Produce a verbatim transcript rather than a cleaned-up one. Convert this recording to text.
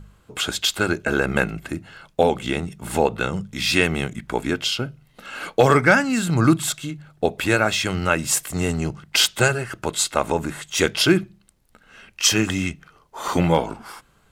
przez cztery elementy, ogień, wodę, ziemię i powietrze, organizm ludzki opiera się na istnieniu czterech podstawowych cieczy, czyli humorów.